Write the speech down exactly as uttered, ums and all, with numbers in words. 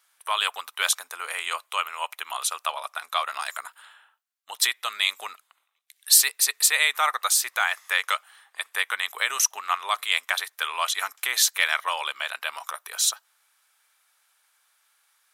valiokuntatyöskentely ei ole toiminut optimaalisella tavalla tämän kauden aikana. Mutta sitten on niin kuin, se, se, se ei tarkoita sitä, etteikö, etteikö niin kuin eduskunnan lakien käsittelyllä olisi ihan keskeinen rooli meidän demokratiassa.